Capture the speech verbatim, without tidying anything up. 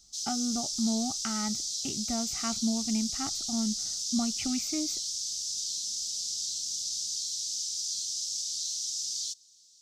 a lot more, and it does have more of an impact on my choices.